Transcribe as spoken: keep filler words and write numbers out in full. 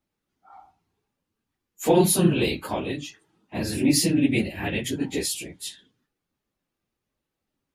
Folsom Lake College has recently been added to the district.